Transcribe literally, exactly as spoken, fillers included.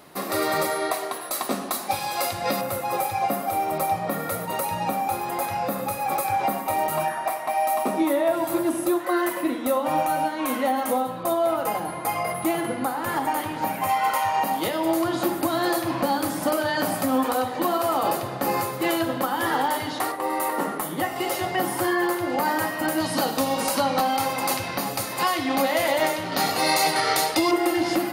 E eu conheci uma crioula na Ilha do Amor, que é demais. E é um anjo quando dança, parece uma flor, que é demais. E a queixa pensando lá na deusa do salão. Ai, ué.